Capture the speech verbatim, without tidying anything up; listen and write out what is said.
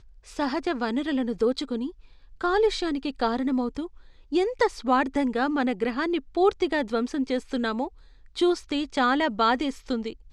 సహజ వనరులను దోచుకుని, కాలుష్యానికి కారణమౌతూ ఎంత స్వార్థంగా మన గ్రహాన్ని పూర్తిగా ధ్వంసం చేస్తున్నామో చూస్తే చాలా బాధేస్తుంది.